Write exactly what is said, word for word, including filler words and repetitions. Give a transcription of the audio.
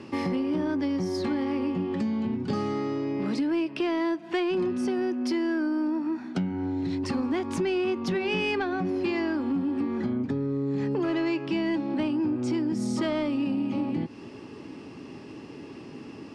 feel this way? What do we get things to do to let me dream of you? What do we get things to say?